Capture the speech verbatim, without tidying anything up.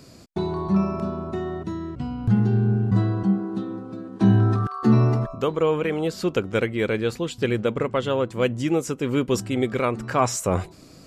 Доброго времени суток, дорогие радиослушатели! Добро пожаловать в одиннадцатый выпуск Иммигрант Каста.